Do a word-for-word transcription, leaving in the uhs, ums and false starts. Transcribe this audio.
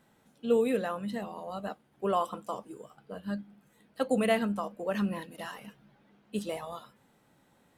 รู้อยู่แล้วไม่ใช่หรอว่าแบบกูรอคำตอบอยู่อะแล้วถ้าถ้ากูไม่ได้คำตอบกูก็ทำงานไม่ได้อะอีกแล้วอะ